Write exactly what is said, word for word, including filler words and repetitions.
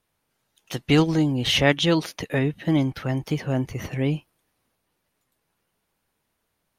The building is scheduled to open in twenty twenty-three.